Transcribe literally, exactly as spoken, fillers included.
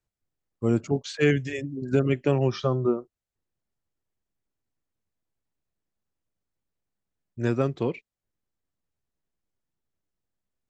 Böyle çok sevdiğin, izlemekten hoşlandığın. Neden Thor?